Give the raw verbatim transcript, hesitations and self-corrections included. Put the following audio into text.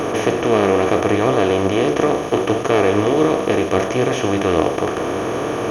Effettuare una capriola all'indietro o toccare il muro e ripartire subito dopo.